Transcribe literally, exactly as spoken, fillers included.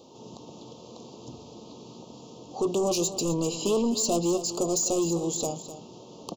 Художественный фильм Советского Союза.